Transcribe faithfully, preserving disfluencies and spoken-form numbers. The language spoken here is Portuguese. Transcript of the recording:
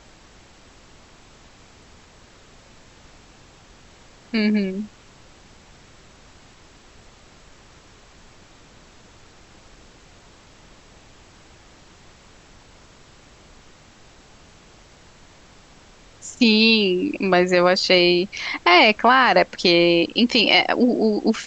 Uhum. Sim, mas eu achei. É, claro, é porque, enfim, é, o, o, o